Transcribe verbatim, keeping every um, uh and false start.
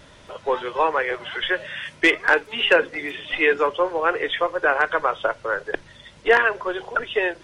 خودروگاه هم اگر روش بشه به از بیش از دویست و سی هزار تومان واقعا اتفاق در حق مصرف کننده. یه همکاری خوبی که